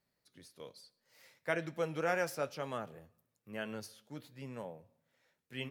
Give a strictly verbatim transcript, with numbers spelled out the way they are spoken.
Hristos, care după îndurarea sa cea mare ne-a născut din nou prin